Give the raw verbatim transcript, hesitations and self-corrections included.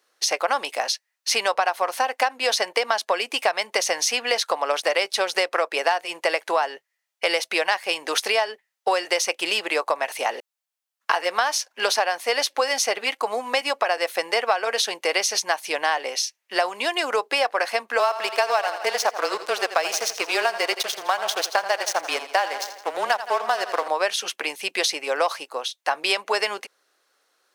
económicas, sino para forzar cambios en temas políticamente sensibles como los derechos de propiedad intelectual, el espionaje industrial o el desequilibrio comercial. Además, los aranceles pueden servir como un medio para defender valores o intereses nacionales. La Unión Europea, por ejemplo, ha aplicado aranceles a productos de países que violan derechos humanos o estándares ambientales, como una forma de promover sus principios ideológicos. También pueden utilizar